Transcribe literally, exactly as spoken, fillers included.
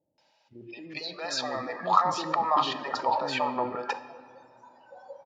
Les Pays-Bas sont l'un des principaux marchés d'exportation de l'Angleterre.